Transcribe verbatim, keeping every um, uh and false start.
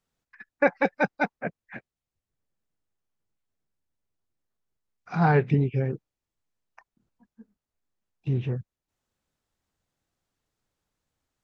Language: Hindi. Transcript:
हाँ ठीक है। ठीक है।